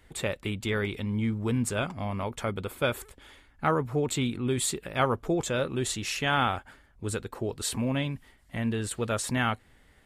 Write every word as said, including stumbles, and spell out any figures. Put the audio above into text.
At the dairy in New Windsor on October the fifth, our reporter Lucy, our reporter Lucy Shah was at the court this morning and is with us now.